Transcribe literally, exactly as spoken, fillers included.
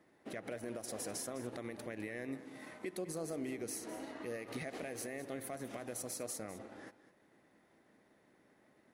que é a presidente da associação, juntamente com a Eliane, e todas as amigas é, que representam e fazem parte dessa associação.